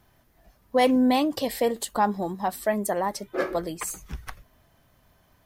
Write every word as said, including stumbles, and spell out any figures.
When Menke failed to come home, her friends alerted the police.